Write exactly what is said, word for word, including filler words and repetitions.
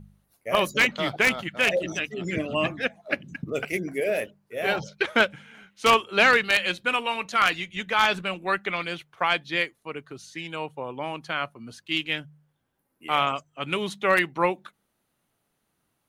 Guys, oh, thank you, thank you, thank you, thank you. Along, looking good, yeah. Yes. So, Larry, man, it's been a long time. You you guys have been working on this project for the casino for a long time for Muskegon. Yes. Uh, a news story broke